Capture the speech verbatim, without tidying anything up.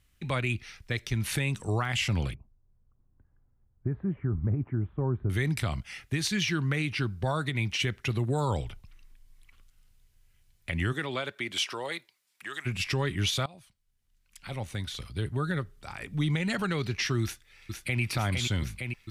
anybody that can think rationally. This is your major source of income. This is your major bargaining chip to the world. And you're going to let it be destroyed? You're going to destroy it yourself? I don't think so. We're going to, we may never know the truth anytime soon.